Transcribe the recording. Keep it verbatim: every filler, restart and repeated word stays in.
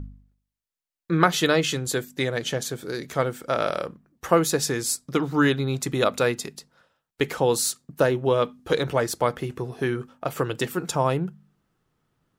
machinations of the N H S, of kind of uh, processes that really need to be updated because they were put in place by people who are from a different time,